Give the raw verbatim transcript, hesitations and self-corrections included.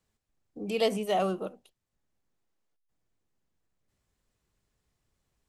دي لذيذة قوي برضه.